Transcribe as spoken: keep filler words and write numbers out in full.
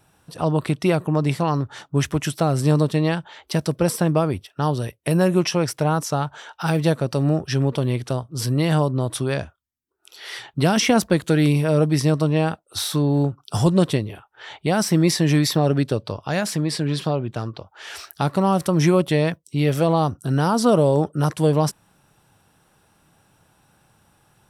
alebo keď ty ako mladý chalan budeš počuť stále znehodnotenia, ťa to prestane baviť. Naozaj, energiu človek stráca aj vďaka tomu, že mu to niekto znehodnocuje. Ďalší aspekt, ktorý robí znehodnotenia, sú hodnotenia. Ja si myslím, že by sme mali robiť toto a ja si myslím, že by sme mali robiť tamto. Ako náhle v tom živote je veľa názorov na tvoj vlastný